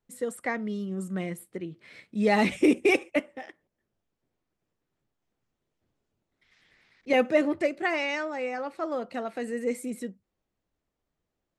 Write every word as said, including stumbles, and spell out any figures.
seus caminhos, mestre. E aí, e aí eu perguntei para ela e ela falou que ela faz exercício